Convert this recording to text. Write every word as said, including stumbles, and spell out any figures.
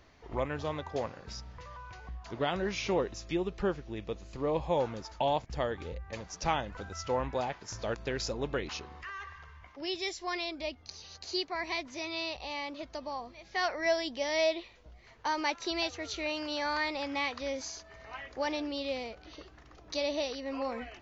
runners on the corners. The grounder's short is fielded perfectly, but the throw home is off target, and it's time for the Storm Black to start their celebration. We just wanted to keep our heads in it and hit the ball. It felt really good. Um, my teammates were cheering me on, and that just wanted me to get a hit even more.